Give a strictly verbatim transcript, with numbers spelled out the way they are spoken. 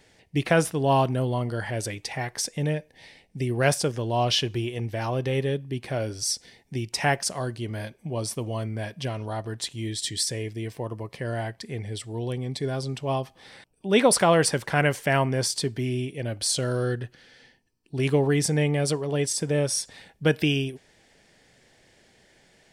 Because the law no longer has a tax in it, the rest of the law should be invalidated because the tax argument was the one that John Roberts used to save the Affordable Care Act in his ruling in two thousand twelve. Legal scholars have kind of found this to be an absurd legal reasoning as it relates to this, but the